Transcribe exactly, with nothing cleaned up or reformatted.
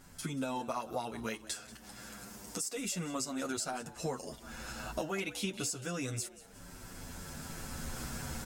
we know about while we wait. The station was on the other side of the portal, a way to keep the civilians